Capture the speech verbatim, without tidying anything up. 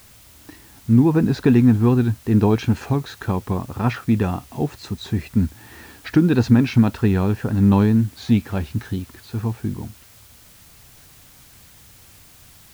Nur wenn es gelingen würde, den deutschen Volkskörper rasch wieder aufzuzüchten, stünde das Menschenmaterial für einen neuen, siegreichen Krieg zur Verfügung.